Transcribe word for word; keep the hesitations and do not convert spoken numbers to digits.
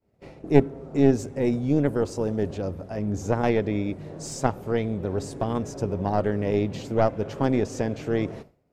It is a universal image of anxiety, suffering, the response to the modern age throughout the twentieth century.